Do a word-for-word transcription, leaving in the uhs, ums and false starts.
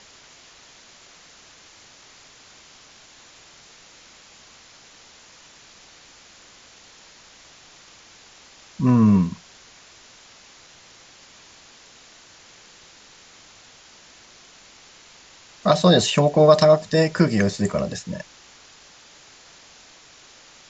うん。あ、そうです。標高が高くて空気が薄いからですね。